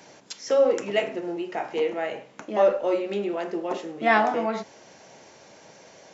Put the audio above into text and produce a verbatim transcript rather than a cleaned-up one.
So you like the movie Garfield, right? Or or you mean you want to watch the movie Garfield?